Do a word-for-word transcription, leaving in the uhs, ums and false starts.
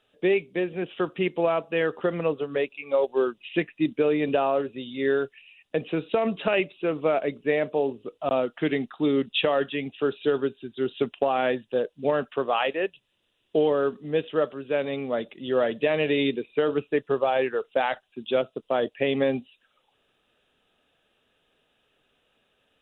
big business for people out there. Criminals are making over sixty billion dollars a year. And so some types of uh, examples uh, could include charging for services or supplies that weren't provided, or misrepresenting like your identity, the service they provided, or facts to justify payments.